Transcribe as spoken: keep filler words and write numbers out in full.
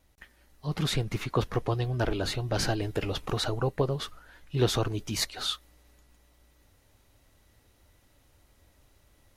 Otros científicos proponen una relación basal entre los prosaurópodos y los ornitisquios.